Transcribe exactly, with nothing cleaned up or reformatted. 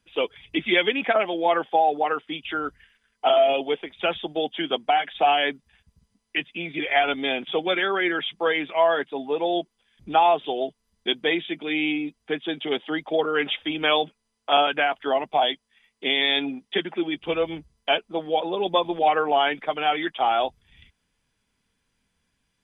So if you have any kind of a waterfall, water feature uh, with accessible to the backside, it's easy to add them in. So what aerator sprays are, it's a little nozzle that basically fits into a three-quarter inch female uh, adapter on a pipe. And typically we put them at the a little above the water line coming out of your tile.